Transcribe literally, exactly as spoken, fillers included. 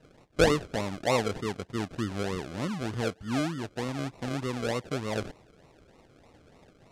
Voice from Wireless here at three two zero eight one. We hope you, your family, friends, and watchers